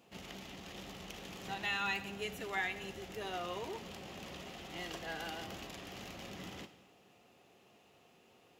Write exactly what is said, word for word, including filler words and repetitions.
So now I can get to where I need to go. And uh,